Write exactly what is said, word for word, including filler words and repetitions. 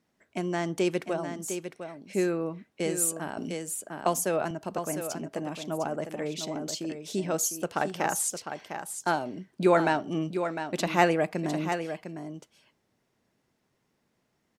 And then David Wilms, and then David Wilms who is, who um, is um, also on the public lands team at the National Wildlife Federation. She, he hosts the podcast, he hosts the podcast um, Your um, Mountain, Your Mountain, which I highly recommend. Which I highly recommend.